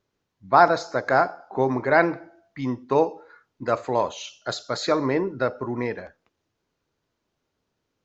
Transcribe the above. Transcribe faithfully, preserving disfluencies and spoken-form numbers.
Va destacar com gran pintor de flors, especialment de prunera.